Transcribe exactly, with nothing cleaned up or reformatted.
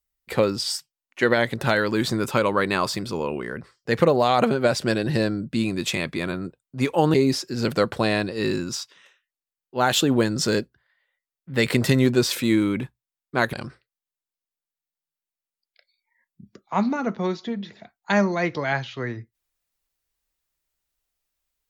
because Drew McIntyre losing the title right now seems a little weird. They put a lot of investment in him being the champion, and the only case is if their plan is Lashley wins it, they continue this feud. McIntyre. I'm not opposed to it. I like Lashley.